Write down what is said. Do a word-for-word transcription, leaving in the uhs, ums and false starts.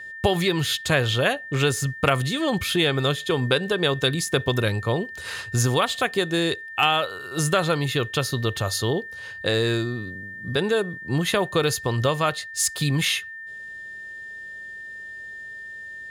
Powiem szczerze, że z prawdziwą przyjemnością będę miał tę listę pod ręką, zwłaszcza kiedy, a zdarza mi się od czasu do czasu, yy, będę musiał korespondować z kimś,